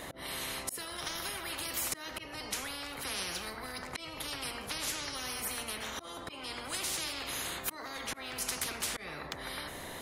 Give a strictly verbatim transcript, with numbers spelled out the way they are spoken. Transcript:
So often we get stuck in the dream phase where we're thinking and visualizing and hoping and wishing for our dreams to come true.